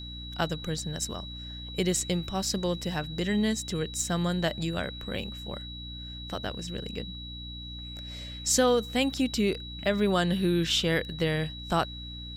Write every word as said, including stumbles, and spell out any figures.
other person as well. It is impossible to have bitterness towards someone that you are praying for. Thought that was really good. So thank you to everyone who shared their thoughts